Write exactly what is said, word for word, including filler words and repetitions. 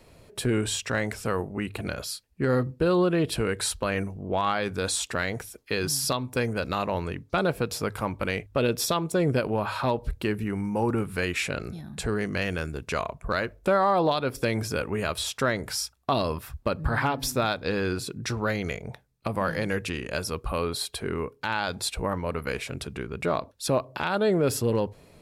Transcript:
to strength or weakness. Your ability to explain why this strength is something that not only benefits the company, but it's something that will help give you motivation yeah. to remain in the job, right? There are a lot of things that we have strengths of, but perhaps that is draining of our energy as opposed to adds to our motivation to do the job. So adding this little